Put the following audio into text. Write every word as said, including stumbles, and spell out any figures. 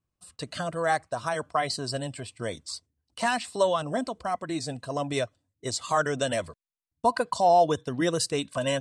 to counteract the higher prices and interest rates. Cash flow on rental properties in Colombia is harder than ever. Book a call with the Real Estate Financial